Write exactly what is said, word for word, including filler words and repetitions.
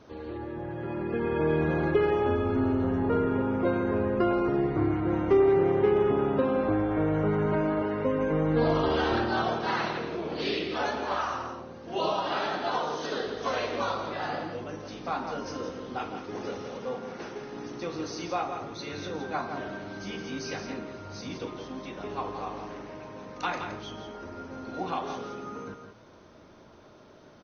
就是希望某些税务干部积极响应习总书记的号召，爱读书，读好书。